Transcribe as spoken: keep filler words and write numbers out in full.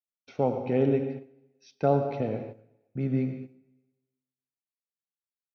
is from Gaelic "Stelcare", meaning